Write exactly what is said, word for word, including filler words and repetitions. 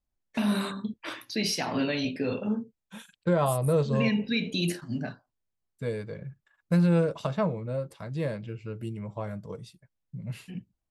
最小的那一个，对啊，那个时候，练最低层的。对对对，但是好像我们的团建就是比你们花样多一些。嗯，